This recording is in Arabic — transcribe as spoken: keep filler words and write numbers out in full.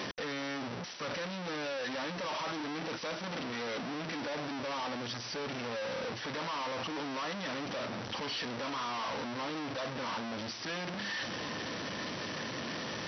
فكان يعني انت لو حابب ان انت تسافر ممكن تقدم بقى على ماجستير في جامعة على طول اونلاين، يعني انت تخش الجامعة اونلاين تقدم على الماجستير.